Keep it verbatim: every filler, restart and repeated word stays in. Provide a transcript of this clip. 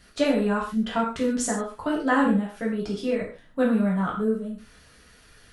Jerry often talked to himself quite loud enough for me to hear when we were not moving.